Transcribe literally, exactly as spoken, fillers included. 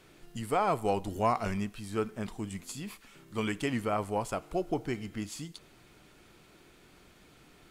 Il va avoir droit à un épisode introductif dans lequel il va avoir sa propre péripétie.